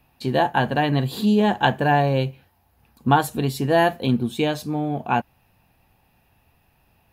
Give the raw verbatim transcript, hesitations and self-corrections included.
atrae energía, atrae más felicidad, entusiasmo,